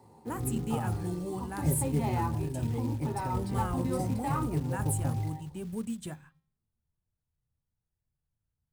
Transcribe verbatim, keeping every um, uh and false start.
láti dé Agbowo láti dé Agodi ó máa wọ mọ́tò láti Agodi dé Bódìjà.